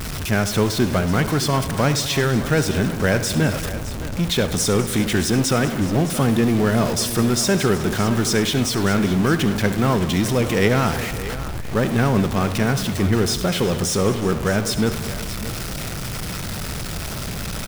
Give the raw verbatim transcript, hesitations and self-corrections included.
Cast hosted by Microsoft Vice Chair and President Brad Smith. Each episode features insight you won't find anywhere else from the center of the conversation surrounding emerging technologies like A I. Right now on the podcast, you can hear a special episode where Brad Smith